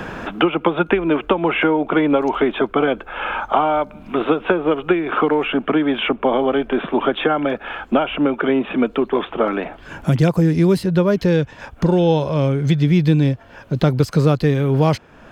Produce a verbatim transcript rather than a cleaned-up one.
Дуже позитивний в тому, що Україна рухається вперед, а це завжди хороший привід, щоб поговорити з слухачами, нашими українцями тут в Австралії. Дякую. І ось давайте про відвідини, так би сказати, ваш